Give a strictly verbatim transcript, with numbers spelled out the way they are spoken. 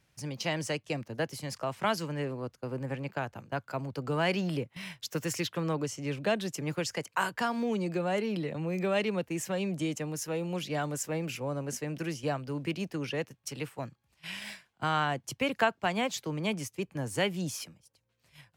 замечаем за кем-то, да, ты сегодня сказала фразу, вы, вот, вы наверняка там, да, кому-то говорили, что ты слишком много сидишь в гаджете, мне хочется сказать, а кому не говорили? Мы говорим это и своим детям, и своим мужьям, и своим женам, и своим друзьям, да убери ты уже этот телефон. А теперь как понять, что у меня действительно зависимость?